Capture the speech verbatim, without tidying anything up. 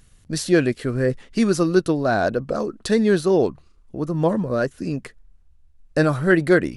Monsieur le Curé, he was a little lad, about ten years old, with a marmot, I think, and a hurdy-gurdy.